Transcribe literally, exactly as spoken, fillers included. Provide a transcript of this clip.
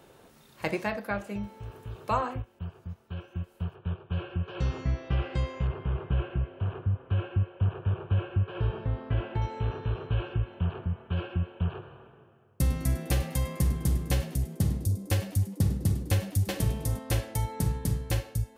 Happy paper crafting. Bye.